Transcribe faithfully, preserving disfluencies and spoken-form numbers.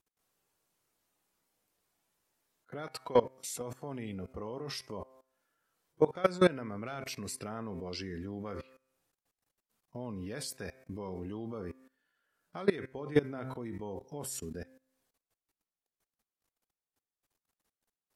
Kratko, Sofonijino proroštvo pokazuje nam mračnu stranu Božije ljubavi. On jeste Bog ljubavi, ali je podjednako i Bog osude.